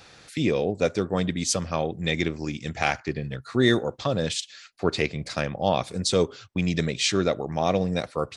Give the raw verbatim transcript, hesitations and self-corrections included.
feel that they're going to be somehow negatively impacted in their career or punished for taking time off. And so we need to make sure that we're modeling that for our